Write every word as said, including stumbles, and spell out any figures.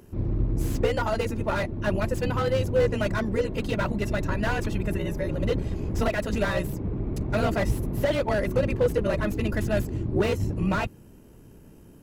spend the holidays with people I, I want to spend the holidays with, and like I'm really picky about who gets my time now, especially because it is very limited. So like I told you guys, I don't know if I said it or it's going to be posted, but like I'm spending Christmas with my